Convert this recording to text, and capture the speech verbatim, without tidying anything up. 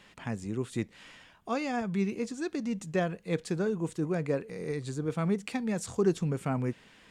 پذیرفتید. آقای عبیری اجازه بدید در ابتدای گفتگو اگر اجازه بفرمایید کمی از خودتون بفرمایید.